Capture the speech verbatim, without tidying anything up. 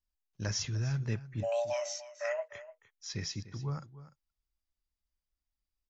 La ciudad de Pittsburgh se sitúa